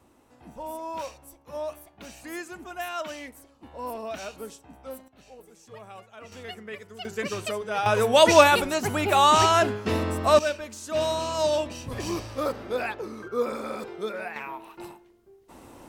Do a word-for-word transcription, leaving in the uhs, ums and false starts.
Oh, oh, the season finale. Oh, at the, the, oh, the Shore House. I don't think I can make it through this intro. So, uh, what will happen this week on Olympic Show?